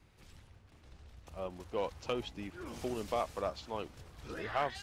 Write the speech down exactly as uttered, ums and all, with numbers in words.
Um, we've got Toasty falling back for that snipe. We have